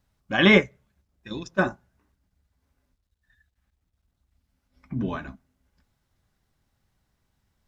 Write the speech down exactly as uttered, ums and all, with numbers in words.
Dale, ¿te gusta? Bueno,